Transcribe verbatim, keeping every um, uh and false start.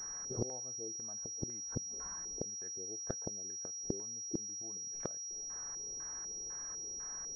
Rohre sollte man verschließen, damit der Geruch der Kanalisation nicht in die Wohnung steigt.